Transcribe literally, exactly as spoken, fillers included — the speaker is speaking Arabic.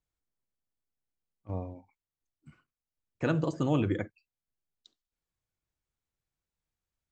اه. الكلام ده اصلا هو اللي بياكل.